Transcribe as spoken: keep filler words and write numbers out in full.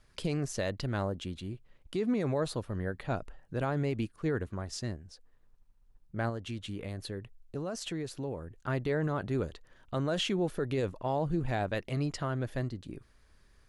King said to Malagigi, "Give me a morsel from your cup, that I may be cleared of my sins." Malagigi answered, "Illustrious Lord, I dare not do it, unless you will forgive all who have at any time offended you."